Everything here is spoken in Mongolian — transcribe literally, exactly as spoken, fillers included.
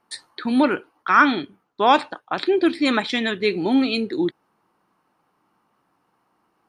төмөр, ган, болд олон төрлийн машинуудыг мөн энд үйлдвэрлэдэг.